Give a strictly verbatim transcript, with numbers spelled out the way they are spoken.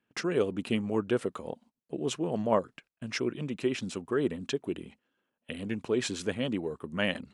The trail became more difficult, but was well marked and showed indications of great antiquity, and in places the handiwork of man.